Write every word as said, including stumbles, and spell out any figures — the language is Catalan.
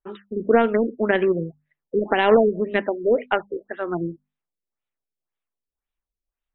temporalment una diva. La paraula designa també el sexe femení.